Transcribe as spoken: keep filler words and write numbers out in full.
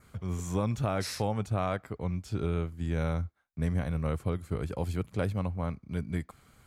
Sonntagvormittag und äh, wir nehmen hier eine neue Folge für euch auf. Ich würde gleich mal nochmal eine, eine